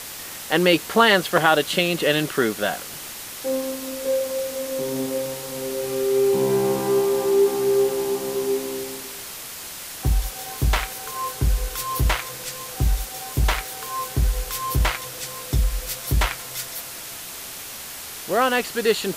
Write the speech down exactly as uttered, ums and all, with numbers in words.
and make plans for how to change and improve that. We're on expedition